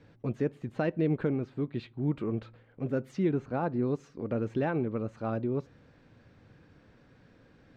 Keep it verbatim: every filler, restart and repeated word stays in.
uns jetzt die Zeit nehmen können, ist wirklich gut. Und unser Ziel des Radios oder des Lernen über das Radios